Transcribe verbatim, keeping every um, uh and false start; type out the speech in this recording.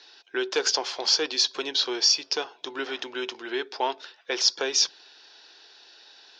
Le texte en français est disponible sur le site w w w point eldspace point com.